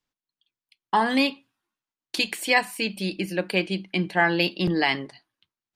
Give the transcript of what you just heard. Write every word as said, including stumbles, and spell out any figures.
Only Qixia City is located entirely inland.